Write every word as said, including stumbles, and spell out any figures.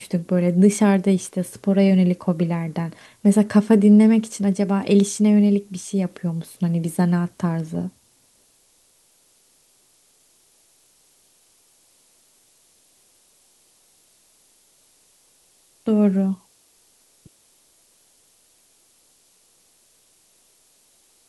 Böyle dışarıda işte spora yönelik hobilerden. Mesela kafa dinlemek için acaba el işine yönelik bir şey yapıyor musun? Hani bir zanaat tarzı. Doğru.